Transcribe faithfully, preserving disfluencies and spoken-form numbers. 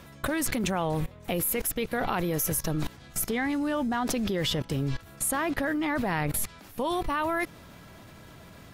cruise control, a six-speaker audio system, steering wheel mounted gear shifting, side curtain airbags, full power